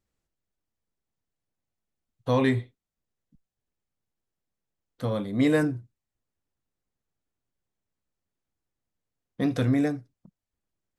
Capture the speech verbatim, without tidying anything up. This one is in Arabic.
ايطالي. ايطالي ميلان. انتر ميلان.